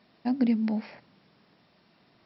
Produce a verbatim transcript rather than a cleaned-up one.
для грибов